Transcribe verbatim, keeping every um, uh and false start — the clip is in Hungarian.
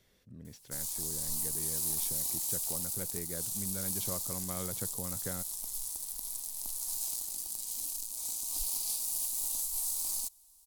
adminisztrációja, engedélyezése, kik csekkolnak le téged, minden egyes alkalommal lecsekkolnak el.